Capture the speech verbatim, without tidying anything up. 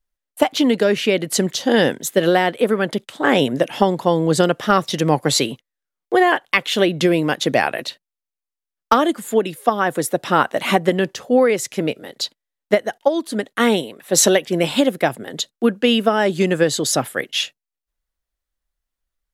Thatcher negotiated some terms that allowed everyone to claim that Hong Kong was on a path to democracy, without actually doing much about it. Article forty-five was the part that had the notorious commitment that the ultimate aim for selecting the head of government would be via universal suffrage.